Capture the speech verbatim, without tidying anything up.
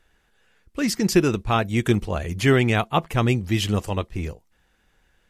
Please consider the part you can play during our upcoming Visionathon appeal.